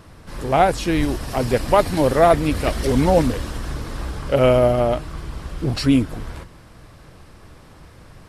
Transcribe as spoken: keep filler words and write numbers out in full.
plaćaju adekvatno radnika onome uh, učinku.